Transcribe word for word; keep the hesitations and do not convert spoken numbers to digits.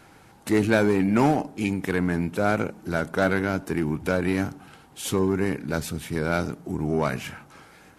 que es la de no incrementar la carga tributaria sobre la sociedad uruguaya.